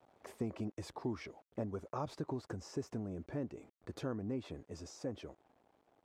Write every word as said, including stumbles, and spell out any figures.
Thinking is crucial, and with obstacles consistently impending, determination is essential.